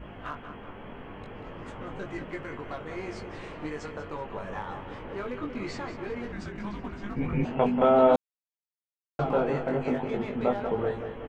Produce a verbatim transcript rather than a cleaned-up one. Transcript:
No te tienes que preocupar de eso. Mira, eso está todo cuadrado. Yo hablé con Tibisay. Yo le dije que no se aparecieron.